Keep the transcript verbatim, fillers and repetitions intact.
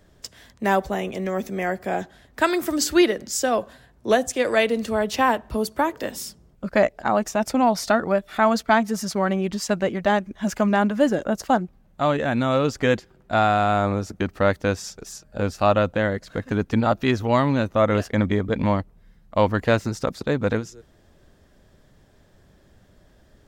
now playing in North America, coming from Sweden. So let's get right into our chat post-practice. Okay, Alex, that's what I'll start with. How was practice this morning? You just said that your dad has come down to visit. That's fun. Oh, yeah, no, it was good. Um, it was a good practice. It was hot out there. I expected it to not be as warm. I thought it was going to be a bit more overcast and stuff today, but it was...